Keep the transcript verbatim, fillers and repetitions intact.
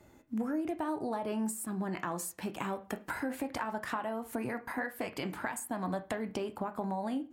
Worried about letting someone else pick out the perfect avocado for your perfect impress them on the third date guacamole?